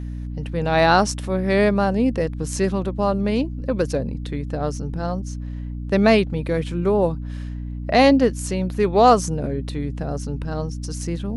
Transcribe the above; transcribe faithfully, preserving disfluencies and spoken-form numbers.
And when I asked for her money that was settled upon me, it was only two thousand pounds. They made me go to law, and it seemed there was no two thousand pounds to settle.